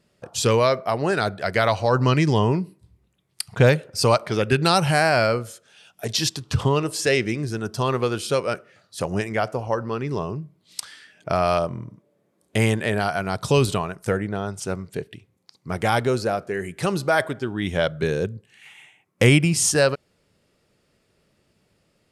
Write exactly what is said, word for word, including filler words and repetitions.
So I, I went, I, I got a hard money loan. Okay. So, because I, I did not have I just a ton of savings and a ton of other stuff. So I went and got the hard money loan. Um, and, and I, and I closed on it, thirty-nine thousand seven hundred fifty dollars. My guy goes out there. He comes back with the rehab bid, eighty-seven